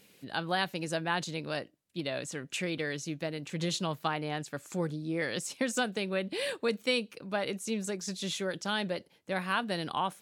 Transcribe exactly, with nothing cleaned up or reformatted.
I'm laughing as I'm imagining what, you know, sort of traders who've been in traditional finance for forty years or something would would think, but it seems like such a short time. But there have been an awful